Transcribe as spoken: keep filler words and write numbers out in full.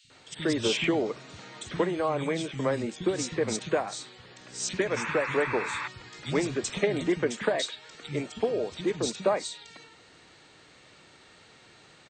Caesar short. twenty-nine wins from only thirty-seven starts. Seven track records. Wins at ten different tracks in four different states.